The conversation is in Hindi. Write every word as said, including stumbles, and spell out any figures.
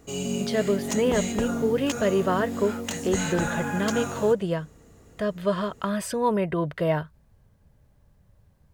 जब उसने अपने पूरे परिवार को एक दुर्घटना में खो दिया, तब वह आंसुओं में डूब गया।